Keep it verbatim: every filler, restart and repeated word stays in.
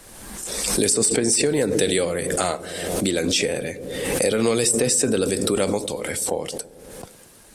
Le sospensioni anteriori a bilanciere erano le stesse della vettura a motore Ford.